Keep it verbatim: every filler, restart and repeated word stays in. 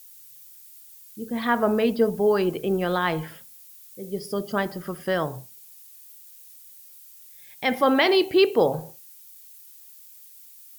You can have a major void in your life that you're still trying to fulfill. And for many people,